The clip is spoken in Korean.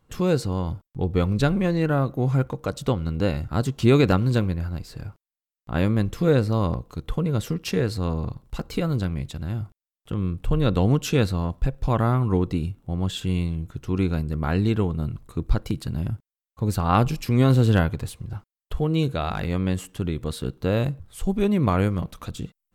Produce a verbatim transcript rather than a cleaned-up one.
이에서 뭐 명장면이라고 할 것 같지도 없는데 아주 기억에 남는 장면이 하나 있어요. 아이언맨 이에서 그 토니가 술 취해서 파티하는 장면 있잖아요. 좀 토니가 너무 취해서 페퍼랑 로디, 워머신 그 둘이가 이제 말리러 오는 그 파티 있잖아요. 거기서 아주 중요한 사실을 알게 됐습니다. 토니가 아이언맨 수트를 입었을 때 소변이 마려우면 어떡하지?